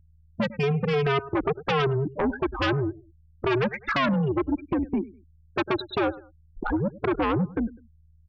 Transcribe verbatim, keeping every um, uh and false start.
केन्द्रेण प्रदत्तानि औषधानि प्रविष्टानि भविष्यन्ति ततश्च फलप्रदानि सन्ति।